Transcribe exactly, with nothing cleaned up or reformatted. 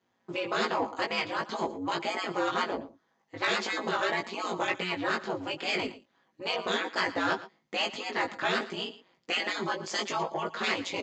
વિમાનો અને રથો વગેરે વાહનો, રાજા મહારથીઓ માટે રથ વગેરે નિર્માણ કરતા તેથી રથકારથી તેના વંશજો ઓળખાય છે.